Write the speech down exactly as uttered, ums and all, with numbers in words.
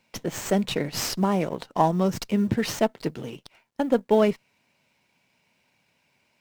The center smiled almost imperceptibly, and the boy